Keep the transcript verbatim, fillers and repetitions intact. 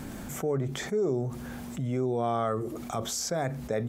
forty-two, you are upset that